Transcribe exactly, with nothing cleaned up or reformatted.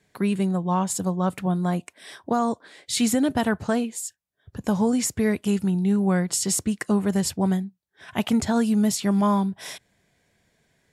grieving the loss of a loved one like, well, she's in a better place. But the Holy Spirit gave me new words to speak over this woman. I can tell you miss your mom.